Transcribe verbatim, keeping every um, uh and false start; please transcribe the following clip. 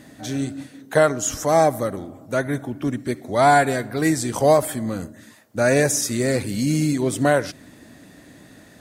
de Carlos Fávaro, da Agricultura e Pecuária, Gleisi Hoffmann, da S R I, Osmar